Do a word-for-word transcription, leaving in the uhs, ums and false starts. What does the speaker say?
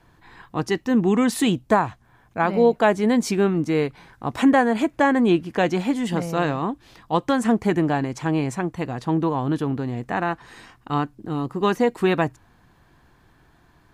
어쨌든 모를 수 있다. 라고까지는 네. 지금 이제 판단을 했다는 얘기까지 해 주셨어요. 네. 어떤 상태든 간에 장애의 상태가 정도가 어느 정도냐에 따라 어, 어, 그것에 구애받지